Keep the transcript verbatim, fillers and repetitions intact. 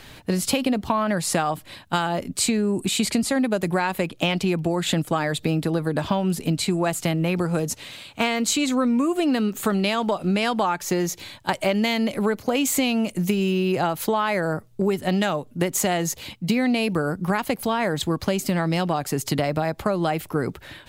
that has taken upon herself uh, to, she's concerned about the graphic anti-abortion flyers being delivered to homes in two West End neighborhoods. And she's removing them from nail bo- mailboxes uh, and then replacing the uh, flyer with a note that says, "Dear neighbor, graphic flyers were placed in our mailboxes today by a pro-life group.